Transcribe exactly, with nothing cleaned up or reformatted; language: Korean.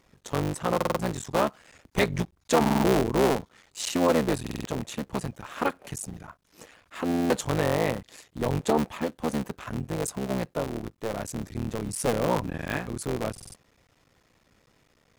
전 산업생산지수가 백육 점 오로 시월에 비해서 일 점 칠 퍼센트 하락했습니다. 한 달 전에 영 점 팔 퍼센트 반등에 성공했다고 그때 말씀드린 적이 있어요. 네. 여기서 말씀